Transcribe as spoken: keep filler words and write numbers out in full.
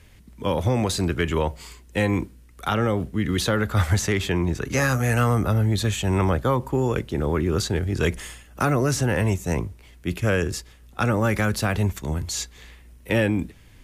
a homeless individual. And I don't know, we we started a conversation. He's like, yeah, man, I'm a, I'm a musician. And I'm like, oh, cool. Like, you know, what do you listen to? He's like, I don't listen to anything because I don't like outside influence. And